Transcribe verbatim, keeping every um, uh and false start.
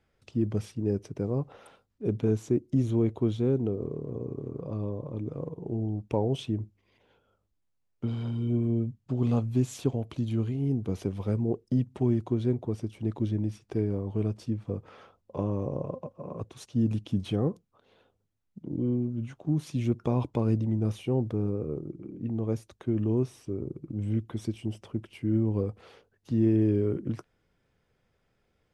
qui est bassiné, et cetera, eh ben, c'est isoécogène euh, à- à la- au parenchyme. Euh, pour la vessie remplie d'urine, bah, c'est vraiment hypoécogène, quoi. C'est une écogénécité euh, relative à, à- à tout ce qui est liquidien. Euh, du coup, si je pars par élimination, bah, il me reste que l'os, euh, vu que c'est une structure euh, qui est euh,